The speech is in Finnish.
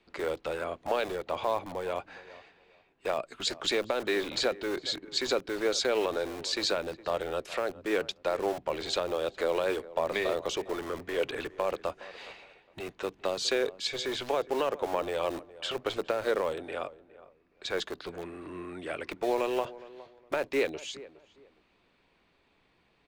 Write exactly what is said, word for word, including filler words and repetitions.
ja mainioita hahmoja. Ja sitten kun siihen bändiin sisältyy, sisältyy vielä sellainen sisäinen tarina, että Frank Beard, tämä rumpa, oli siis ainoa jätkä, jolla ei ole parta, niin. jonka sukunimi on Beard, eli parta. Niin tota, se, se siis vaipui narkomaniaan, se rupesi vetämään heroinia seitsemänkymmentäluvun jälkipuolella. Mä en tiennyt sitä.